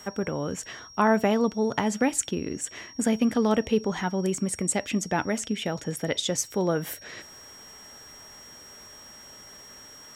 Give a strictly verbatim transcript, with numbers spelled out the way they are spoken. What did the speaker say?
Labradors are available as rescues. Because I think a lot of people have all these misconceptions about rescue shelters, that it's just full of